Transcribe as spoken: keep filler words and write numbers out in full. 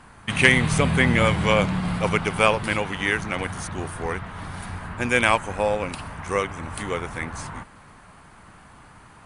Became something of uh, of a development over years, and I went to school for it. And then alcohol and drugs and a few other things